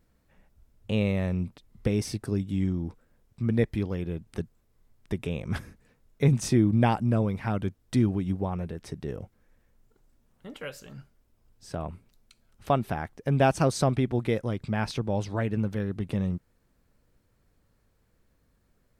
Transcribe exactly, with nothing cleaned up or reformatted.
and basically you manipulated the the game into not knowing how to do what you wanted it to do. Interesting. So, fun fact. And that's how some people get like Master Balls right in the very beginning.